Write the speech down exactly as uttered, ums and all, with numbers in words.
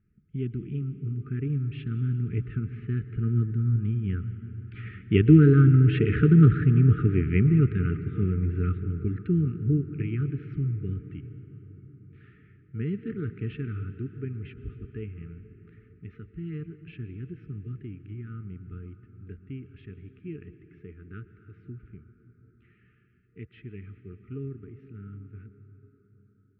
ידועים ומוכרים שמענו את המסת רמדאניה. ידוע לנו שאחד המלחינים החביבים ביותר על כוכב המזרח ומגולתום הוא ריאד סונבאטי. מעבר לקשר ההדוק בין משפחותיהם, נספר שריאד סונבאטי הגיע מבית דתי אשר הכיר את טקסי הדת הסופים, את שירי הפולקלור באסלאם